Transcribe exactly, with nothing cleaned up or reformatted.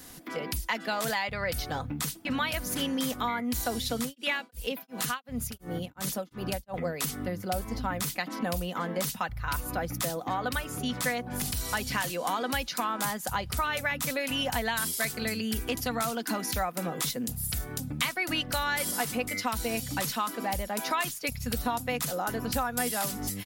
It's a Go Loud original. You might have seen me on social media, but if you haven't seen me on social media, don't worry. There's loads of time to get to know me on this podcast. I spill all of my secrets. I tell you all of my traumas. I cry regularly. I laugh regularly. It's a roller coaster of emotions. Every week, guys, I pick a topic. I talk about it. I try to stick to the topic. A lot of the time I don't.